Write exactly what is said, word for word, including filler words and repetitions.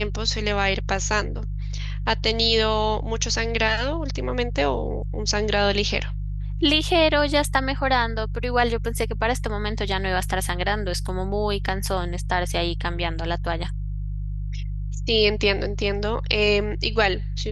tiempo se le va a ir pasando. ¿Ha tenido mucho sangrado últimamente o un sangrado ligero? Ligero, ya está mejorando, pero igual yo pensé que para este momento ya no iba a estar sangrando. Es como muy cansón estarse ahí cambiando la toalla. Sí, entiendo, entiendo. Em, igual, si